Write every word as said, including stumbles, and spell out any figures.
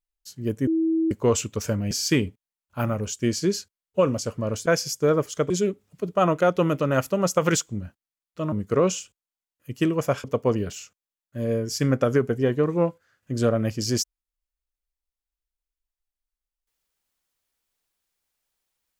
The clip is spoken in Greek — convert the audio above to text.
γιατί δικό σου το θέμα εσύ αν αρρωστήσεις. Όλοι μας έχουμε αρρωστάσεις στο έδαφος κάτω, οπότε πάνω κάτω με τον εαυτό μας τα βρίσκουμε. Όταν ο μικρός, εκεί λίγο θα χάσει τα πόδια σου. Ε, εσύ με τα δύο παιδιά, Γιώργο, δεν ξέρω αν έχεις ζήσει.